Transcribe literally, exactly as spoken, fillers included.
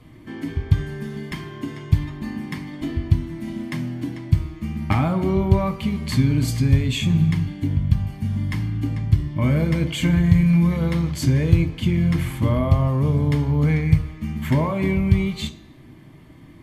I will walk you to the station where the train will take you far away. For you reach